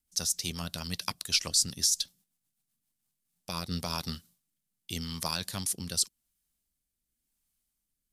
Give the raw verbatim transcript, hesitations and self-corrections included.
das Thema damit abgeschlossen ist. Baden-Baden. Im Wahlkampf um das